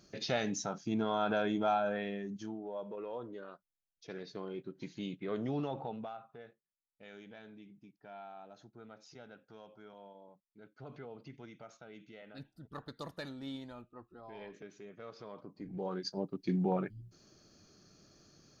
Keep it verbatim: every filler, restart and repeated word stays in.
Piacenza fino ad arrivare giù a Bologna ce ne sono di tutti i tipi. Ognuno combatte e rivendica la supremazia del proprio, del proprio tipo di pasta ripiena. Il, il proprio tortellino, il Sì, proprio... sì, sì, però sono tutti buoni, sono tutti buoni.